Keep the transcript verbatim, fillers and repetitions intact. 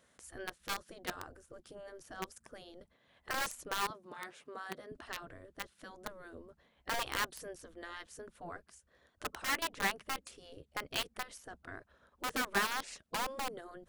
and the filthy dogs licking themselves clean, and the smell of marsh mud and powder that filled the room, and the absence of knives and forks, the party drank their tea and ate their supper with a relish only known